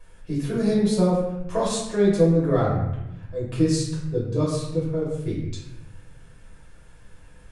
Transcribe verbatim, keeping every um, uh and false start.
He threw himself prostrate on the ground and kissed the dust of her feet.